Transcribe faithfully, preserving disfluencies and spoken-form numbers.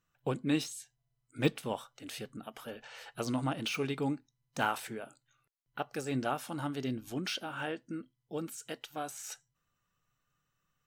und nicht Mittwoch, den vierten April. Also nochmal Entschuldigung dafür. Abgesehen davon haben wir den Wunsch erhalten, uns etwas